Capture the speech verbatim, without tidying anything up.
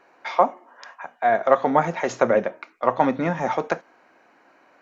آه، رقم واحد هيستبعدك، رقم اتنين هيحطك